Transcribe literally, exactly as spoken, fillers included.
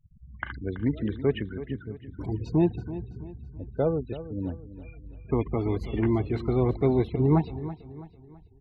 Возьмите листочек, записывайте. Объясняете? Отказываетесь принимать? Кто отказывается принимать? Я сказал, отказываюсь принимать.